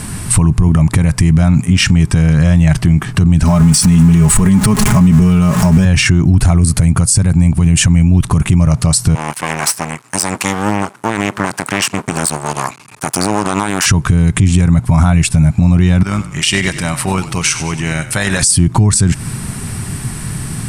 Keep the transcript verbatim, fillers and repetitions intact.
falu program keretében ismét elnyertünk több mint harmincnégy millió forintot, amiből a belső úthálózatainkat szeretnénk, vagyis ami múltkor kimaradt, azt fejleszteni. Ezen kívül olyan épületekre is, mint az óvoda. Tehát az óvoda nagyon sok kisgyermek van, hál' Istennek Monori Erdőn, és égetlen fontos, hogy fejlesszük, korszerű